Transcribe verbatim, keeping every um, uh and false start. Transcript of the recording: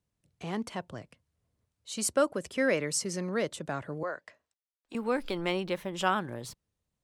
Ann Teplick. She spoke with curator Susan Rich about her work. You work in many different genres.